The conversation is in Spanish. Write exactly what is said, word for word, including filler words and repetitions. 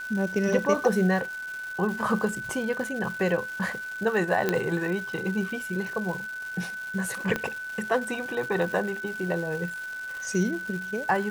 No tiene la Yo puedo teta. cocinar un poco, sí, sí, yo cocino, pero no me sale el ceviche, es difícil, es como, no sé por qué, es tan simple pero tan difícil a la vez. Sí, ¿por qué? Hay